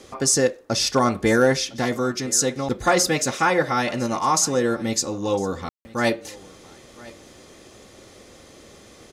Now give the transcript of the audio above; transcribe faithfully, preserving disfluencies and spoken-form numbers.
Opposite a strong bearish divergent signal, the price makes a higher high and then the oscillator makes a lower high, right?